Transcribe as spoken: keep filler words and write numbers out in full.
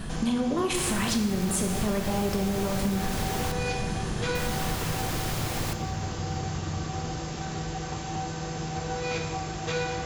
Now why frighten them, said Pelagade and Elodna.